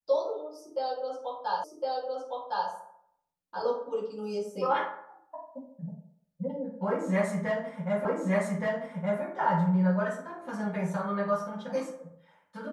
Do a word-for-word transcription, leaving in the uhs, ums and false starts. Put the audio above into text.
todo mundo se teletransportasse, se teletransportasse. A loucura que não ia ser. Pois é, se tele... é, pois é, se tele... é verdade, menina. Agora você tá me fazendo pensar num negócio que eu não tinha pensado. Tudo